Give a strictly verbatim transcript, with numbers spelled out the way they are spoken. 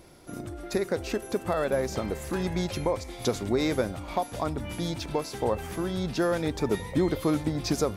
Take a trip to paradise on the free beach bus. Just wave and hop on the beach bus for a free journey to the beautiful beaches of